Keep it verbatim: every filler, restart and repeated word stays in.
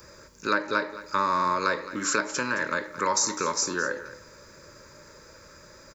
like like uh like reflection right, like glossy glossy right?